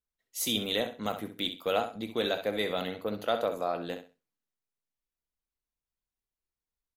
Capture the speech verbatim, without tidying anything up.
Simile, ma più piccola, di quella che avevano incontrato a valle.